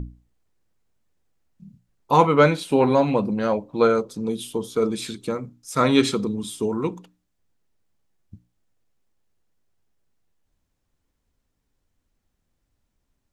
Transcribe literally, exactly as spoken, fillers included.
Abi ben hiç zorlanmadım ya okul hayatında hiç sosyalleşirken. Sen yaşadın mı zorluk?